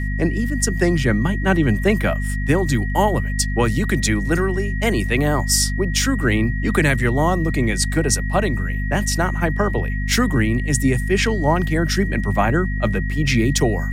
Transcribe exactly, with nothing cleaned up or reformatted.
and even some things you might not even think of. They'll do all of it, while you can do literally anything else. With TruGreen, you can have your lawn looking as good as a putting green. That's not hyperbole. TruGreen is the official lawn care treatment provider of the P G A Tour.